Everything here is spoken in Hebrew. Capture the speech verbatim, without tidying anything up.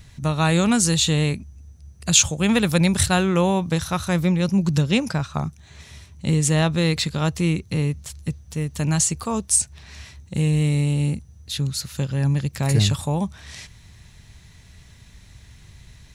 ברעיון הזה שהשחורים ולבנים בכלל לא בהכרח חייבים להיות מוגדרים ככה. זה היה כשקראתי את, את תנסי קוץ, שהוא סופר אמריקאי כן. שחור.